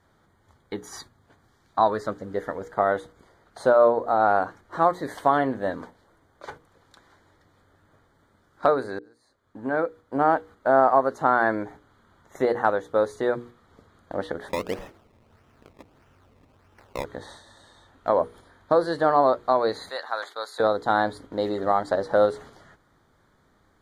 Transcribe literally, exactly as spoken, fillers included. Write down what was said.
it's always something different with cars. So, uh, how to find them? Hoses, no, not uh, all the time fit how they're supposed to. I wish I would focus. Focus. Oh well. Hoses don't all, always fit how they're supposed to all the time. Maybe the wrong size hose.